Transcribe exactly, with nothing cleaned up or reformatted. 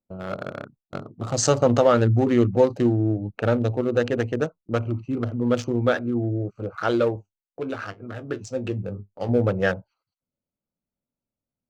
آه، آه، خاصة طبعا البوري والبولتي والكلام ده كله، ده كده كده باكله كتير، بحبه مشوي ومقلي وفي الحلة وفي كل حاجة. بحب الأسماك جدا عموما يعني.